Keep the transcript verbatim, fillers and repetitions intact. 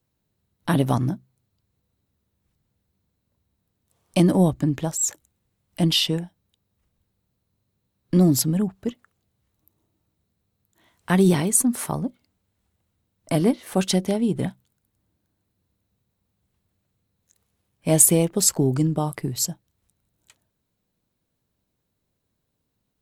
Er det vannet? En åpen plass, en sjø. Noen som roper. Er det jeg som faller? Eller fortsetter jeg videre? Jeg ser på skogen bak huset.